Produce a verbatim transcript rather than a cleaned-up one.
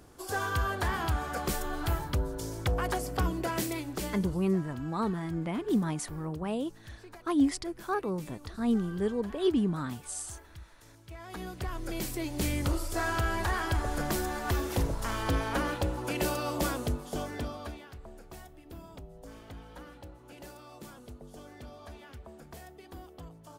And when the mama and daddy mice were away, I used to cuddle the tiny little baby mice.